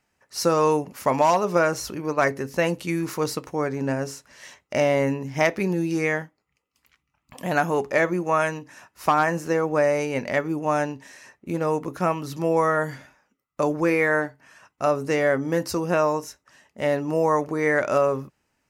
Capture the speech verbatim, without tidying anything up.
So from all of us, we would like to thank you for supporting us, and Happy New Year. And I hope everyone finds their way and everyone, you know, becomes more aware of their mental health and more aware of